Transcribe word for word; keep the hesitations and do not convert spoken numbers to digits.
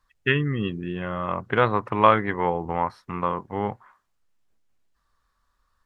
Şey miydi ya? Biraz hatırlar gibi oldum aslında. Bu